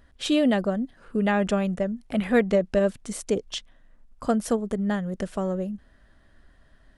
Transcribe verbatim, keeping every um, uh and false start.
Shiunagon, who now joined them and heard their birth to stitch, consoled the nun with the following.